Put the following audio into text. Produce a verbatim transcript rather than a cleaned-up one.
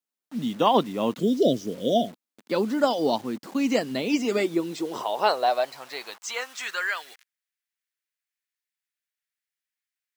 你到底要推荐谁呀？要知道我会推荐哪几位英雄好汉来完成这个艰巨的任务。